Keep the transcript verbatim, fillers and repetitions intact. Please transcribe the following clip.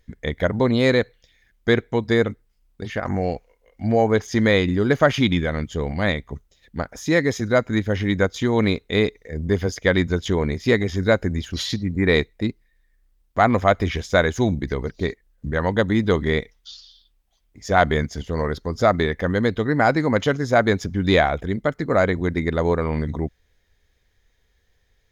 eh, carboniere per poter, diciamo, muoversi meglio, le facilitano, insomma, ecco. Ma sia che si tratti di facilitazioni e defiscalizzazioni, sia che si tratti di sussidi diretti, vanno fatti cessare subito, perché abbiamo capito che i sapiens sono responsabili del cambiamento climatico, ma certi sapiens più di altri, in particolare quelli che lavorano nel gruppo